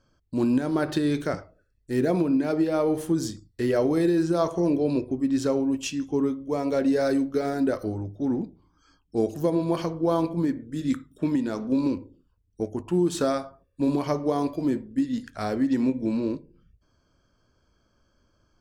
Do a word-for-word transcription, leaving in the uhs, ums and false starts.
munnamateeka era munnabyabufuzi eyaweerezaako ng'omukubiriza w'olukiiko lw'eggwanga lya Uganda olukulu okuva mu mwaka gwa nkumi bbiri kkumi na gumu okutuusa mu mwaka gwa nkumi bbiri abiri mu gumu